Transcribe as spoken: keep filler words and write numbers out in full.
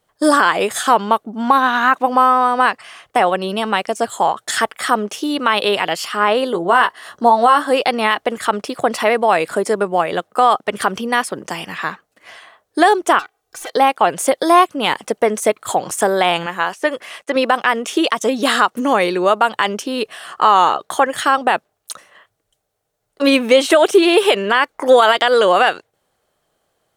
หลายคำมากๆมากๆๆๆแต่วันนี้เนี่ยไม้ก็จะขอคัดคำที่ไม้เองอาจจะใช้หรือว่ามองว่าเฮ้ยอันเนี้ยเป็นคำที่คนใช้บ่อยๆเคยเจอบ่อยๆแล้วก็เป็นคำที่น่าสนใจนะคะเริ่มจากเซตแรกก่อนเซตแรกเนี่ยจะเป็นเซตของสแลงนะคะซึ่งจะมีบางอันที่อาจจะหยาบหน่อยหรือว่าบางอันที่เอ่อค่อนข้างแบบมีวิชวลที่เห็นน่ากลัวแล้วกันหรือว่าแบบ